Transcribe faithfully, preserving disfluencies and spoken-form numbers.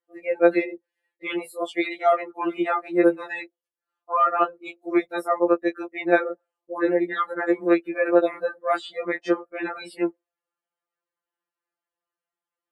என்பது டென்னிஸ் ஆஸ்திரேலியாவின் கொள்கையாக இருந்தது. ஆனால் இக்குறித்த சம்பவத்துக்கு பின்னர் உடனடியாக நடைமுறைக்கு வருவதாக ரஷ்யா மற்றும் பெலாருஸ்